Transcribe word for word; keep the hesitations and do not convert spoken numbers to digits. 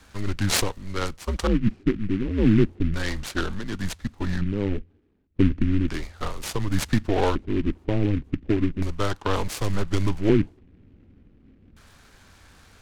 I'm going to do something that sometimes you shouldn't do. I'm going to list some names here. Many of these people you know in the community. Uh, some of these people are the silent supporters in the background. Some have been the voice